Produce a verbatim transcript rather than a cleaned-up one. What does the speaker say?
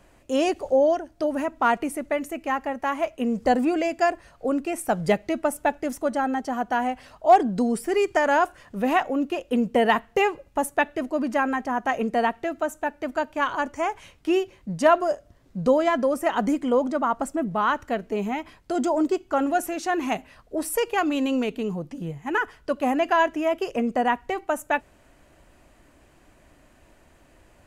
एक और तो वह पार्टिसिपेंट से क्या करता है, इंटरव्यू लेकर उनके सब्जेक्टिव पर्सपेक्टिव्स को जानना चाहता है, और दूसरी तरफ वह उनके इंटरैक्टिव पर्सपेक्टिव को भी जानना चाहता है। इंटरैक्टिव पर्सपेक्टिव का क्या अर्थ है कि जब दो या दो से अधिक लोग जब आपस में बात करते हैं तो जो उनकी कन्वर्सेशन है उससे क्या मीनिंग मेकिंग होती है, है ना। तो कहने का अर्थ यह है कि इंटरैक्टिव पर्सपेक्टिव